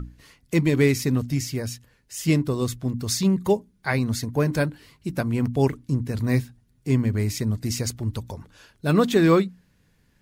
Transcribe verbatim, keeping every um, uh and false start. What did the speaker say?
M B S Noticias ciento dos punto cinco, ahí nos encuentran, y también por internet m b s noticias punto com. La noche de hoy